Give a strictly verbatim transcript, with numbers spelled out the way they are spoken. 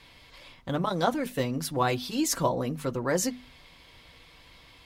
And among other things, why he's calling for the resignation